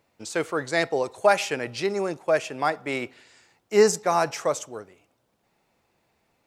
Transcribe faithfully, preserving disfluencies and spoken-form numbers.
And so, for example, a question, a genuine question might be, is God trustworthy?